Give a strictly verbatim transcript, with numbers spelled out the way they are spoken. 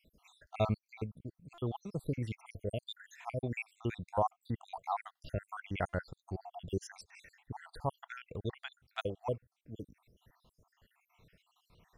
Um, so one of the things you look at is how we really brought people out of poverty on a global basis. We're going to talk a little bit about what